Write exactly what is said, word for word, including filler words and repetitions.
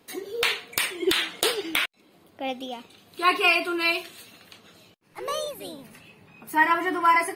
कर दिया। क्या किया है तूने? अमेजिंग। अब सारा बजे दोबारा से